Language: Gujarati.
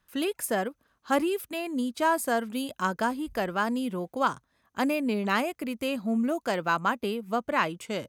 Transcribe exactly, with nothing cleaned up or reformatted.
ફ્લિક સર્વ હરીફને નીચા સર્વની આગાહી કરવાની રોકવા અને નિર્ણાયક રીતે હુમલો કરવા માટે વપરાય છે.